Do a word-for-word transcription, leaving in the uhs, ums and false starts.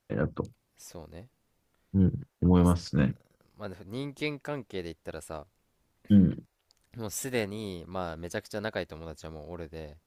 なと、そうね。うん、思いもうすますね。まあ人間関係で言ったらさ、うん、もうすでにまあめちゃくちゃ仲いい友達はもう俺で、